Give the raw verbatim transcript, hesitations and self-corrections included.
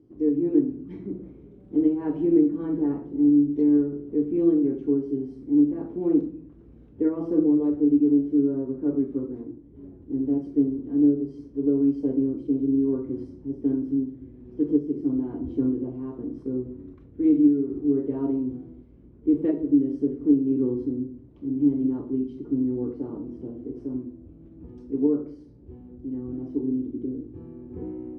they're human, and they have human contact, and they're they're feeling their choices, and at that point, they're also more likely to get into a recovery program. And that's been, I know this, the Lower East Side Needle Exchange in New York has, has done some statistics on that and shown that that happens. So for any of you who are doubting the effectiveness of clean needles and, and handing out bleach to clean your works out and stuff, it's um, it works, you know, and that's what we need to be doing.